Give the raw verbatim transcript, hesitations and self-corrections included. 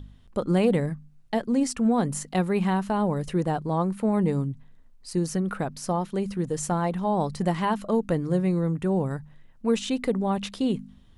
But later, at least once every half hour through that long forenoon, Susan crept softly through the side hall to the half-open living room door where she could watch Keith